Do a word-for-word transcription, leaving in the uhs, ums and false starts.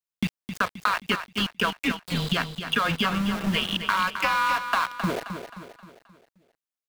十八日至九月二日，在印尼雅加達和